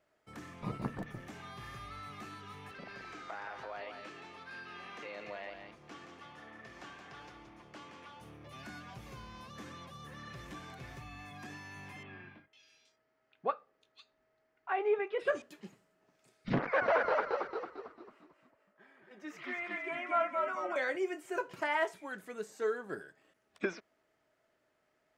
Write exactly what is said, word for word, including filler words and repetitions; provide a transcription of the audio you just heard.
Five way, ten way. What? I didn't even get the. It just created a game out of nowhere. I didn't even set a password for the server. His